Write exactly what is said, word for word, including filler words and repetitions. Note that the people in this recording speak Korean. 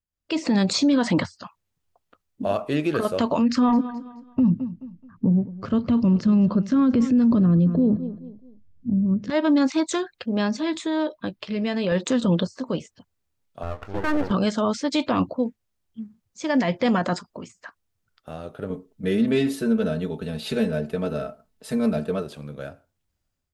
일기 쓰는 취미가 생겼어. 아, 일기를 써? 그렇다고 엄청, 응, 뭐, 그렇다고 엄청 거창하게 쓰는 건 아니고, 음, 짧으면 세 줄, 길면 세 줄, 아, 길면은 열 줄 정도 쓰고 있어. 아, 그걸 시간을 바로, 정해서 쓰지도 않고, 음, 시간 날 때마다 적고 있어. 아, 그러면 매일매일 쓰는 건 아니고 그냥 시간이 날 때마다, 생각날 때마다 적는 거야?